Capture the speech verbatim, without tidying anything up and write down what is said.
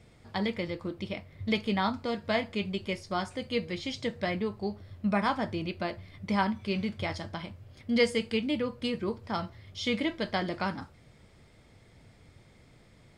अलग अलग होती है, लेकिन आमतौर पर किडनी के स्वास्थ्य के विशिष्ट पहलुओं को बढ़ावा देने पर ध्यान केंद्रित किया जाता है, जैसे किडनी रोग की रोकथाम, शीघ्र पता लगाना,